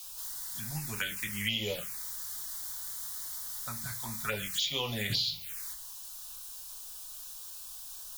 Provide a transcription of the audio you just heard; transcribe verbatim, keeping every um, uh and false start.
el mundo en el que vivía, tantas contradicciones,